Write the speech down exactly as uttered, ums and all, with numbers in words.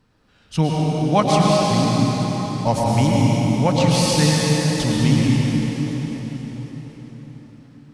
So what you think of me, what you say to me,